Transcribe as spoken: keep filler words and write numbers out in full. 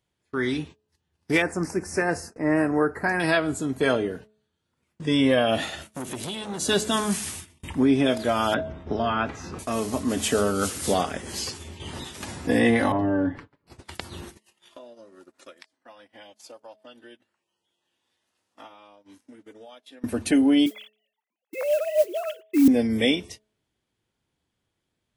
three. We had some success, and we're kind of having some failure. The uh, with the heat in the system, we have got lots of mature flies. They are all over the place. Probably have several hundred. Um, we've been watching them for two weeks. The mate